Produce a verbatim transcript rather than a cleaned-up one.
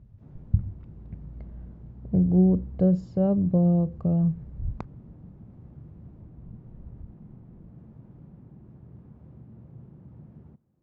Гутта собака.